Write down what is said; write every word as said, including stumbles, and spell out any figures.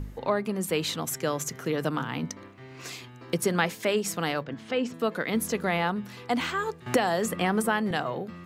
organizational skills to clear the mind. It's in my face when I open Facebook or Instagram. And how does Amazon know